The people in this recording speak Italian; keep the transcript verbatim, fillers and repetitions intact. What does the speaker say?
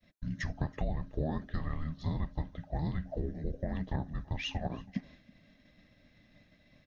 Il giocatore può anche realizzare particolari combo con entrambi i personaggi.